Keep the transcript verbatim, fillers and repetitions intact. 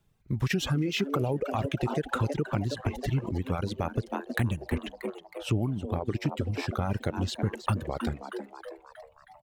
بہٕ چھُس ہمیشہٕ کلاؤڈ آرکیٹیکچر خٲطرٕ پننس بہترین امیدوارس باپت کنڈین کٹ سون مقابلہٕ چھُ تِہُند شکار کرنس پٮ۪ٹھ اند واتان